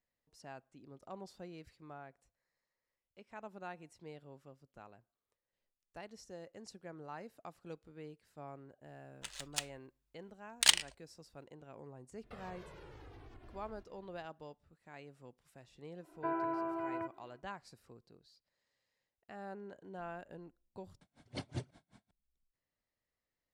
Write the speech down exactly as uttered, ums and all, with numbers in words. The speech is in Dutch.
zet die iemand anders van je heeft gemaakt. Ik ga daar vandaag iets meer over vertellen. Tijdens de Instagram Live afgelopen week van, uh, van mij en Indra, Indra Kusters van Indra Online Zichtbaarheid, kwam het onderwerp op, ga je voor professionele foto's of ga je voor alledaagse foto's? En na een kort...